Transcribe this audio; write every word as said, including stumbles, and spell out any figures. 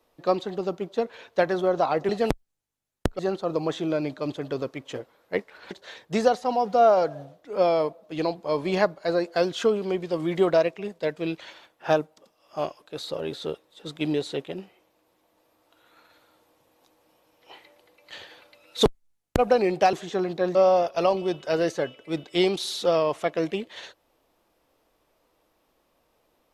comes into the picture. That is where the artificial intelligence or the machine learning comes into the picture, right? These are some of the, uh, you know, uh, we have, as I, I'll show you maybe the video directly that will help. Uh, okay, sorry, so just give me a second. So we have done artificial intelligence uh, along with, as I said, with AIIMS uh, faculty.